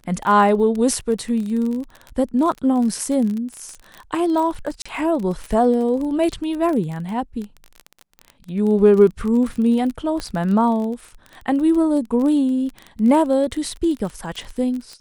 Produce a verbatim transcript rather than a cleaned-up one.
And I will whisper to you that not long since I loved a terrible fellow who made me very unhappy. You will reprove me and close my mouth, and we will agree never to speak of such things.